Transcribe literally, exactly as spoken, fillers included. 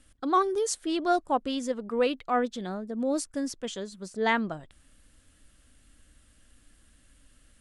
Among these feeble copies of a great original, the most conspicuous was Lambert.